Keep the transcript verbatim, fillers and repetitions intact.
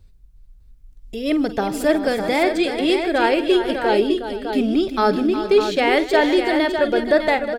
एह् मतासर करदा ऐ जे एह् कराए दी इकाई किन्नी आधुनिक ते शैल चाल्ली कन्नै प्रबंधत ऐ।